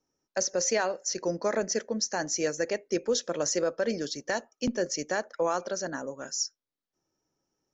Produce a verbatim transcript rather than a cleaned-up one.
Especial si concorren circumstàncies d'aquest tipus per la seva perillositat, intensitat o altres anàlogues.